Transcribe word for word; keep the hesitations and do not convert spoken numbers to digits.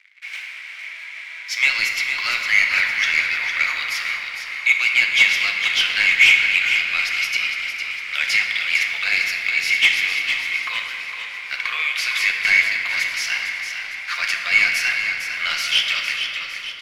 Смелость – главное оружие первопроходцев, ибо нет числа поджидающих их опасностей. Но тем, кто не испугается пересечь звездные рубиконы, откроются все тайны космоса. Хватит бояться, нас ждет.